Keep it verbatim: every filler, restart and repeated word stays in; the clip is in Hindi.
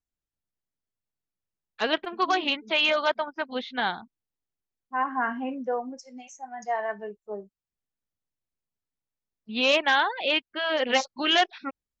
अगर तुमको कोई हिंट हम्म, चाहिए होगा तो मुझसे पूछना। हाँ हाँ, हिंट दो, मुझे नहीं समझ आ रहा बिल्कुल। ये ना एक रेगुलर फ्रूट